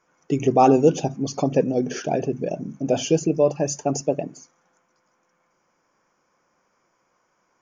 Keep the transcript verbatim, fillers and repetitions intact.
Die globale Wirtschaft muss komplett neu gestaltet werden, und das Schlüsselwort heißt Transparenz.